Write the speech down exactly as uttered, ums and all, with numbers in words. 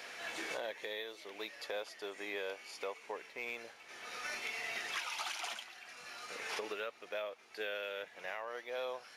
Okay, this is a leak test of the uh, Stealth fourteen. I filled it up about uh, an hour ago.